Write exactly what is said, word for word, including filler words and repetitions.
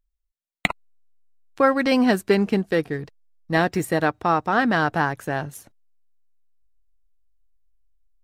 Forwarding has been configured. Now to set up Pop I M A P access.